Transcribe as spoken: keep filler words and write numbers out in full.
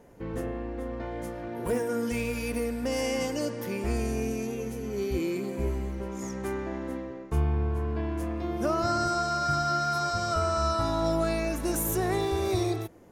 When the leading man appears, always the same.